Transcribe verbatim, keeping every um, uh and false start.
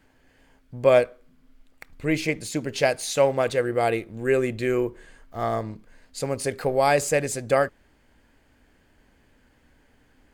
But appreciate the super chat so much, everybody. Really do. Um, someone said, Kawhi said it's a dark